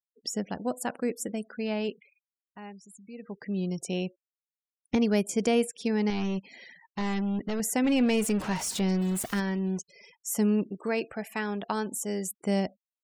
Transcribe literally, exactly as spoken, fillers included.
of like WhatsApp groups that they create. Um, so it's a beautiful community. Anyway, today's Q and A, um, there were so many amazing questions and some great profound answers that